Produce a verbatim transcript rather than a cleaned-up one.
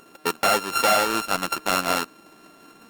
the advisor salaries, how much the town has